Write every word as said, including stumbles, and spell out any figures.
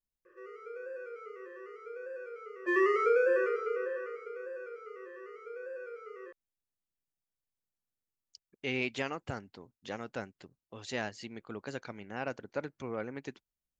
Eh, ya no tanto, ya no tanto. O sea, si me colocas a caminar, a trotar, probablemente